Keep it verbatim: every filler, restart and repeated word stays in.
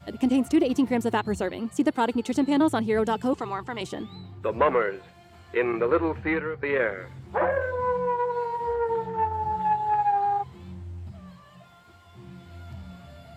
It contains two to eighteen grams of fat per serving. See the product nutrition panels on hero dot co for more information. The Mummers in the Little Theater of the Air.